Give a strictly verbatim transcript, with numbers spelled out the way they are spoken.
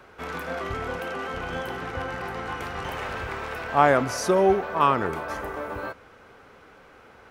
I am so honored